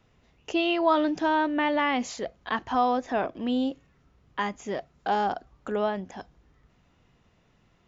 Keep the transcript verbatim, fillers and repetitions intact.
He volunteered my life upon me as a grunt.